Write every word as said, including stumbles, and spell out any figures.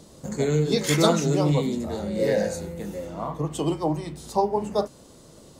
그, 이게 가장 중요한 겁니다. 예. 할 수 있겠네요. 그렇죠. 그러니까 우리 서우건축 같은